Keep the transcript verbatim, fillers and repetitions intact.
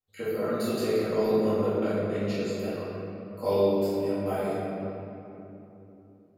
prefer to take a call on the backbencher's panel, called Nearby.